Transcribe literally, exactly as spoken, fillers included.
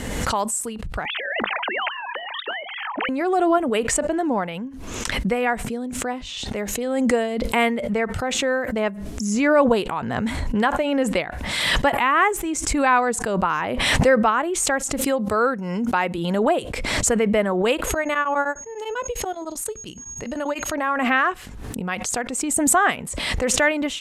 called sleep pressure. When your little one wakes up in the morning, they are feeling fresh, they're feeling good, and their pressure, they have zero weight on them. Nothing is there. But as these two hours go by, their body starts to feel burdened by being awake. So they've been awake for an hour, they might be feeling a little sleepy. They've been awake for an hour and a half, you might start to see some signs. They're starting to